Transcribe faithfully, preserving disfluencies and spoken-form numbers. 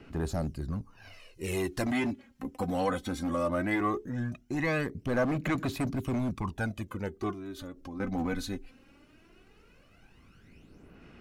interesantes, ¿no? Eh, también, como ahora estoy haciendo La Dama de Negro, era, para mí creo que siempre fue muy importante que un actor debe saber poder moverse